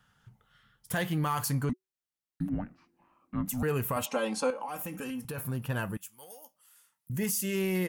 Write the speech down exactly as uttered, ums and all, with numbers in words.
It's taking marks and good points. It's really frustrating. So I think that he definitely can average more. This year,